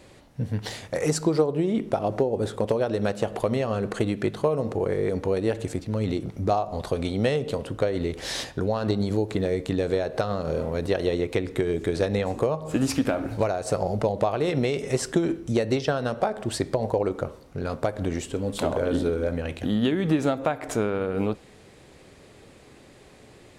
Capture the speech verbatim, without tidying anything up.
Est-ce qu'aujourd'hui, par rapport, parce que quand on regarde les matières premières, hein, le prix du pétrole, on pourrait, on pourrait dire qu'effectivement il est bas entre guillemets, qu'en tout cas il est loin des niveaux qu'il avait, qu'il avait atteints, on va dire il y a, il y a quelques, quelques années encore. C'est discutable. Voilà, ça, on peut en parler, mais est-ce qu'il y a déjà un impact ou c'est pas encore le cas, l'impact de justement de ce Alors, gaz il, américain? Il y a eu des impacts, euh, notamment